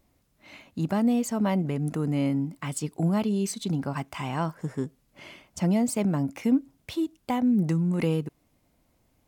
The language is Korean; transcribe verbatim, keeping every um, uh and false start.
입안에서만 맴도는 아직 옹알이 수준인 것 같아요. 흐흐. 정연쌤만큼 피, 땀, 눈물에